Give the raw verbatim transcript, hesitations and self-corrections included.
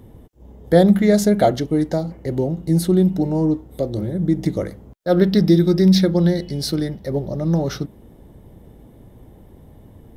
প্যানক্রিয়াসের কার্যকারিতা এবং ইনসুলিন পুনরুৎপাদনের বৃদ্ধি করে। ট্যাবলেটটি দীর্ঘদিন সেবনে ইনসুলিন এবং অন্যান্য ওষুধ